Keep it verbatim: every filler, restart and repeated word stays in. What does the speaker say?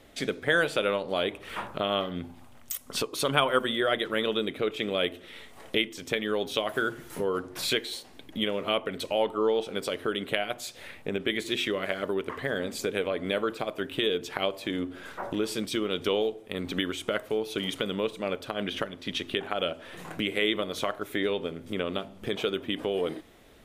To the parents that I don't like, um, so somehow every year I get wrangled into coaching like eight to ten year old soccer or six, you know, and up, and it's all girls, and it's like herding cats. And the biggest issue I have are with the parents that have like never taught their kids how to listen to an adult and to be respectful. So you spend the most amount of time just trying to teach a kid how to behave on the soccer field and, you know, not pinch other people. And